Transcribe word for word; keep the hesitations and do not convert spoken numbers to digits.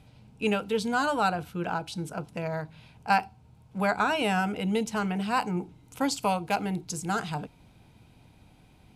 You know, there's not a lot of food options up there. Uh, where I am in Midtown Manhattan, first of all, Gutman does not have it.